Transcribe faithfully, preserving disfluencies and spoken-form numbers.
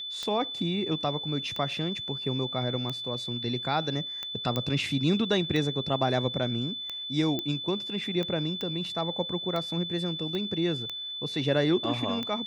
Só que eu tava com o meu despachante, porque o meu carro era uma situação delicada, né? Eu tava transferindo da empresa que eu trabalhava pra mim, e eu, enquanto transferia pra mim, também estava com a procuração representando a empresa. Ou seja, era eu transferindo uhum. um carro